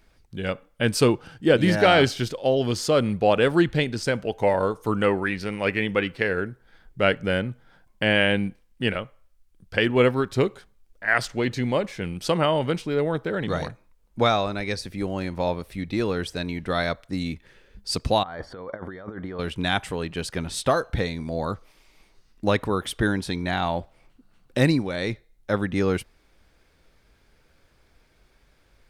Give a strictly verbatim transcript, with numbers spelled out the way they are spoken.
Yep. And so, yeah, these yeah. guys just all of a sudden bought every paint to sample car for no reason, like anybody cared back then. And, you know, paid whatever it took, asked way too much, and somehow eventually they weren't there anymore. Right. Well, and I guess if you only involve a few dealers, then you dry up the supply. So every other dealer is naturally just going to start paying more, like we're experiencing now. Anyway, every dealer's